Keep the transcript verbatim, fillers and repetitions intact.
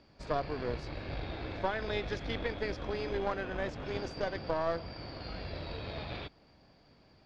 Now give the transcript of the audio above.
Stop reverse. Finally, just keeping things clean. We wanted a nice clean aesthetic bar.